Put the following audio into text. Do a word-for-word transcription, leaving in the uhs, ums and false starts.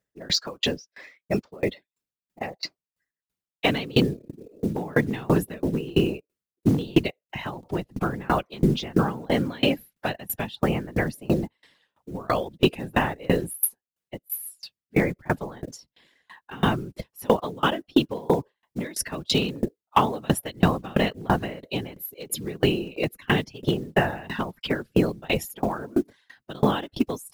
nurse coaches employed at. And I mean, Lord knows that we need help with burnout in general in life, but especially in the nursing world, because that is, it's very prevalent. Um, so a lot of people, nurse coaching, all of us that know about it love it, and it's it's really, it's kind of taking the healthcare field by storm. But a lot of people